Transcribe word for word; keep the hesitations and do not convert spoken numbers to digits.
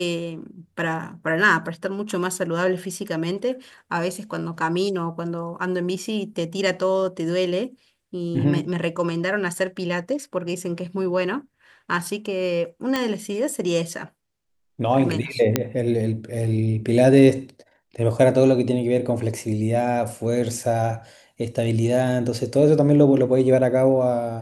eh, para, para nada, para estar mucho más saludable físicamente. A veces cuando camino o cuando ando en bici te tira todo, te duele y me, Ujú. me recomendaron hacer pilates porque dicen que es muy bueno. Así que una de las ideas sería esa, No, al menos. increíble. El, el, el Pilates te mejora todo lo que tiene que ver con flexibilidad, fuerza, estabilidad. Entonces, todo eso también lo, lo puedes llevar a cabo